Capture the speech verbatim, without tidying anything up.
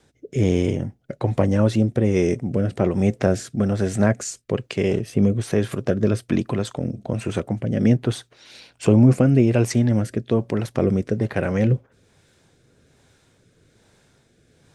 eh, acompañado siempre de buenas palomitas, buenos snacks, porque sí me gusta disfrutar de las películas con, con sus acompañamientos. Soy muy fan de ir al cine más que todo por las palomitas de caramelo.